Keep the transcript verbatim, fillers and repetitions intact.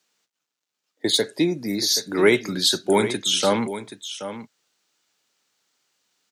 His activities greatly disappointed some.